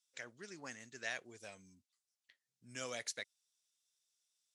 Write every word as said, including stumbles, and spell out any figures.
I really went into that with um no expectation.